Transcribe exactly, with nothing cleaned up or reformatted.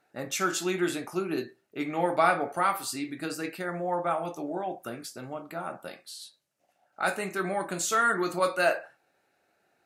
and church leaders included, ignore Bible prophecy because they care more about what the world thinks than what God thinks. I think they're more concerned with what that